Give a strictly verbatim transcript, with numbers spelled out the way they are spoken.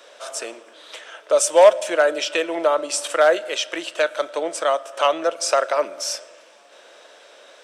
achtzehn. Das Wort für eine Stellungnahme ist frei. Es spricht Herr Kantonsrat Tanner Sargans.